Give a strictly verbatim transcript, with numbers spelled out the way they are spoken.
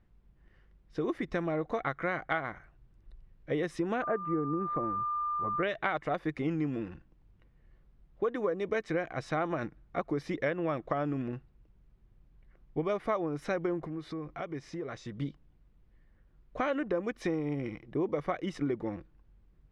Sɛ wofi Tamale kɔ Accra a ɛyɛ sima aduonu nson wɔ berɛ a traffic nni mu. Wode w'ani bɛkyerɛ Asaman akɔsi N one kwan no mu. Wobɛfa wo nsa benkum so abɛsi Lahyebi. Kwan no da mu tee de wobɛfa East Legon.